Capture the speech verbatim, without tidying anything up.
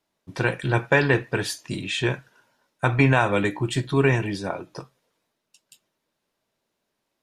Inoltre la pelle Prestige abbinava le cuciture in risalto.